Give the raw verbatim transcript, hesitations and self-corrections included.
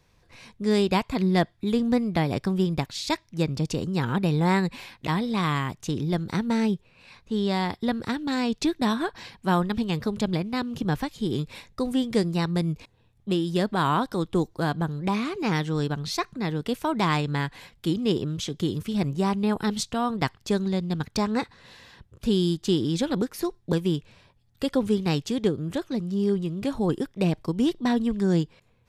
Người đã thành lập Liên minh đòi lại công viên đặc sắc dành cho trẻ nhỏ Đài Loan, đó là chị Lâm Á Mai. Thì uh, Lâm Á Mai trước đó, vào năm hai nghìn không trăm lẻ năm, khi mà phát hiện công viên gần nhà mình bị dỡ bỏ cầu tuột uh, bằng đá nè, rồi bằng sắt nè, rồi cái pháo đài mà kỷ niệm sự kiện phi hành gia Neil Armstrong đặt chân lên mặt trăng á, thì chị rất là bức xúc, bởi vì cái công viên này chứa đựng rất là nhiều những cái hồi ức đẹp của biết bao nhiêu người.